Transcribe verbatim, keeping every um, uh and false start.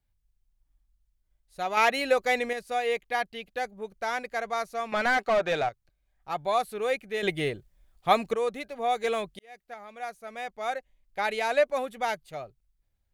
सवारीलोकनिमे सँ एकटा टिकटक भुगतान करबासँ मना कऽ देलक आ बस रोकि देल गेल। हम क्रोधित भऽ गेलहुँ किएक तँ हमरा समय पर कार्यालय पहुँचबाक छल।